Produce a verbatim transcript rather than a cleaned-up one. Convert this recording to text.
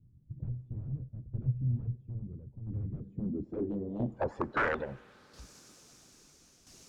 Après l'affiliation de la congrégation de Savigny à cet ordre.